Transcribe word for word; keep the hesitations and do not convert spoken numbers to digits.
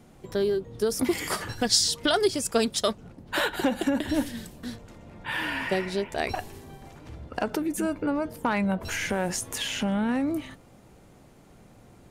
To do skutku, aż plany się skończą. Także tak. A tu widzę nawet fajna przestrzeń.